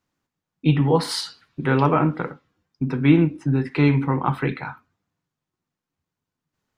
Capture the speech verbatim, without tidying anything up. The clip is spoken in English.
It was the lavender, the wind that came from Africa.